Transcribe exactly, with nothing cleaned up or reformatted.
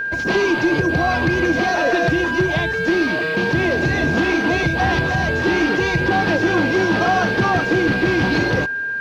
X D, do you want me to yell it? D D X D, Diz, D D X D, coming to you on your T V.